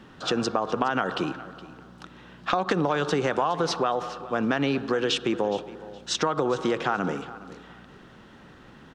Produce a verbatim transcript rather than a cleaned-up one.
Questions about the monarchy. How can loyalty have all this wealth when many British people struggle with the economy?